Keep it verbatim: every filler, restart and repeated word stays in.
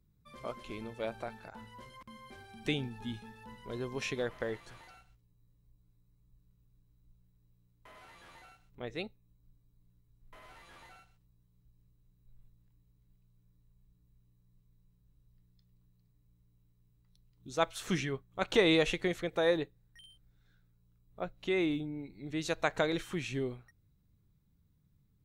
Ok, não vai atacar. Entendi. Mas eu vou chegar perto. Mas hein? O Zapdos fugiu. Ok, achei que eu ia enfrentar ele. Ok, em vez de atacar ele fugiu.